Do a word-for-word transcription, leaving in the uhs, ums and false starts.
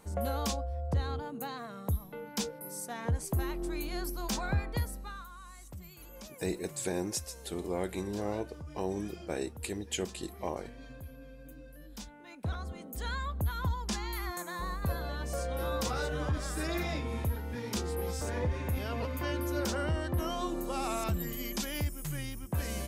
There's no doubt about satisfactory is the word despised. They advanced to a logging yard owned by Kemichoki Oy. Because we don't know better, so why don't we say the things we say? Never meant to hurt nobody, baby, baby, baby.